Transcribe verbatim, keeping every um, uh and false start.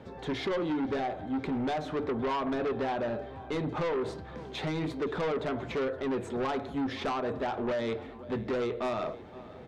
to show you that you can mess with the raw metadata in post, change the color temperature, and it's like you shot it that way the day of.